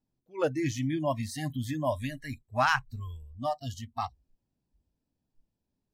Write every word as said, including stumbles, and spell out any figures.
Circula desde mil novecentos e noventa e quatro. Notas de papo.